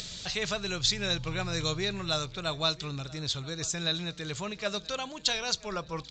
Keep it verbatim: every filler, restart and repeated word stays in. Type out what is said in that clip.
La jefa de la oficina del programa de gobierno, la doctora Waltron Martínez Olvera, está en la línea telefónica. Doctora, muchas gracias por la oportunidad.